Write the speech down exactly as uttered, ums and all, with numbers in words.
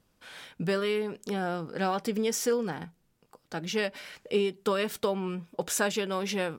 byly relativně silné. Takže i to je v tom obsaženo, že